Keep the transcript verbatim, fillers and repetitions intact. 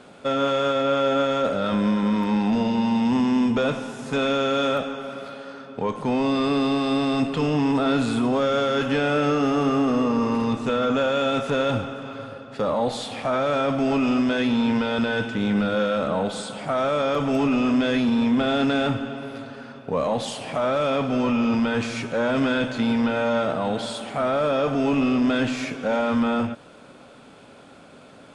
منبثا وكنتم أزواجا ثلاثة فأصحاب الميمنة ما أصحاب الميمنة وأصحاب المشأمة ما أصحاب المشأمة